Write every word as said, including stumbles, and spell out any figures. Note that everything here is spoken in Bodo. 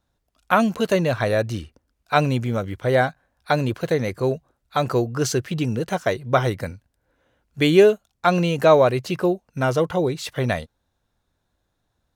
आं फोथायनो हाया दि आंनि बिमा-बिफाया आंनि फोथायनायखौ आंखौ गोसो फिदिंनो थाखाय बाहायगोन। बेयो आंनि गावारिथिखौ नाजावथावै सिफायनाय।